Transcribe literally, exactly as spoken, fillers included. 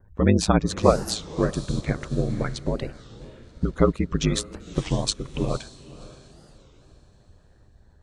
from inside his clothes, where it had been kept warm by his body, Mukoki produced the flask of blood.